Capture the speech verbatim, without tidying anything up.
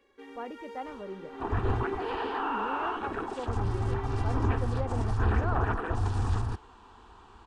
படிக்கத்தானே வரீங்க. போக முடியாது.